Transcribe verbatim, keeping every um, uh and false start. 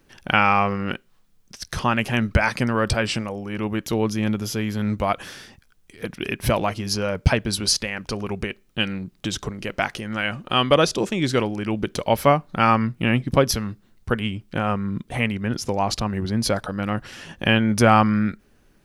Um, kind of came back in the rotation a little bit towards the end of the season, but it, it felt like his uh, papers were stamped a little bit and just couldn't get back in there. Um, but I still think he's got a little bit to offer. Um, you know, he played some pretty um, handy minutes the last time he was in Sacramento, and um,